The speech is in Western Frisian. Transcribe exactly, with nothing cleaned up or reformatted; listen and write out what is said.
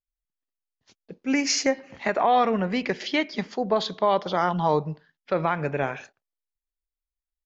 De polysje hat ôfrûne wike fjirtjin fuotbalsupporters oanholden foar wangedrach.